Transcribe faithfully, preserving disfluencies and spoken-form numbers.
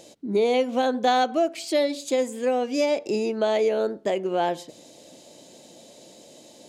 Niech wam da Bóg szczęście, zdrowie i majątek wasz.